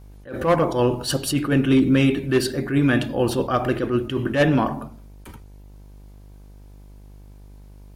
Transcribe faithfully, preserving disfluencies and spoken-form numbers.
A protocol subsequently made this agreement also applicable to Denmark.